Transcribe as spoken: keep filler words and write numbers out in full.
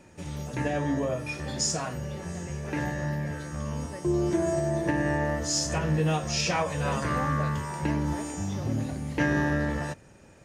And there we were in the sand, standing up, shouting out.